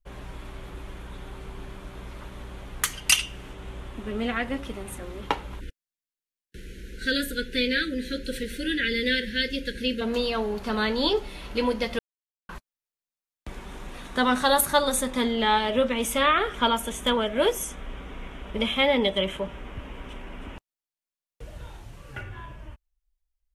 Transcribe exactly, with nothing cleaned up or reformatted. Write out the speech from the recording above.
بملعقة كده نسوي. خلاص غطيناه ونحطه في الفرن على نار هادية تقريبا مية وثمانين لمدة ربع. طبعا خلاص خلصت الربع ساعة، خلاص استوى الرز ودحين نغرفه.